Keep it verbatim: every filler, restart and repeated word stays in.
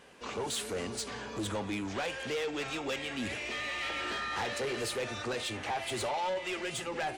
close friends who's going to be right there with you when you need them. I tell you, this record collection captures all the original rap